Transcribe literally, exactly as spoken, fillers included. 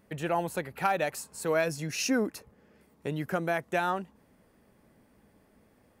It almost like a Kydex, so as you shoot and you come back down,